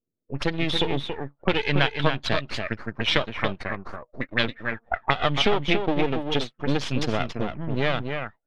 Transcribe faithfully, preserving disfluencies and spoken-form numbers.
Can you sort of, sort of put it in that context, with the shop context? I'm sure people will have just listened to that. Yeah, yeah.